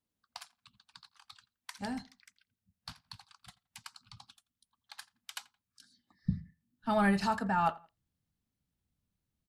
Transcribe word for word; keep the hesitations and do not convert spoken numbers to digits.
Yeah. I wanted to talk about